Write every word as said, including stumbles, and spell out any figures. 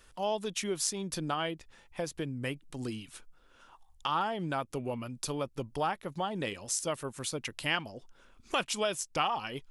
All that you have seen tonight has been make-believe. I'm not the woman to let the black of my nails suffer for such a camel, much less die.